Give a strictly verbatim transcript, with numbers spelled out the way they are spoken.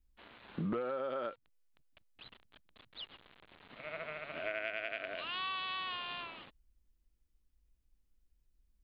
Bleh.